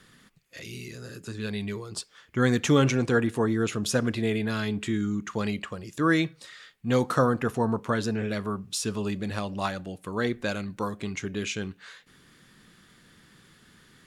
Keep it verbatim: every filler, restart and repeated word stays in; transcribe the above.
There's any new ones. During the two hundred thirty-four years from seventeen eighty-nine to twenty twenty-three, no current or former president had ever civilly been held liable for rape. That unbroken tradition